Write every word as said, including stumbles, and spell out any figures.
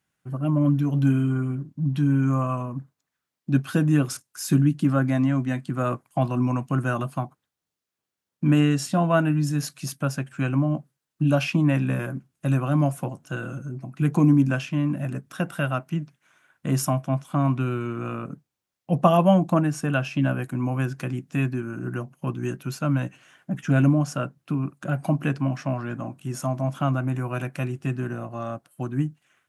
Vraiment dur de de, heu, de prédire c celui qui va gagner ou bien qui va prendre le monopole vers la fin. Mais si on va analyser ce qui se passe actuellement, la Chine, elle est elle est vraiment forte, heu, donc l'économie de la Chine, elle est très, très rapide et ils sont en train de, heu auparavant, on connaissait la Chine avec une mauvaise qualité de leurs produits et tout ça, mais actuellement, ça a tout a complètement changé. Donc ils sont en train d'améliorer la qualité de leurs, heu, produits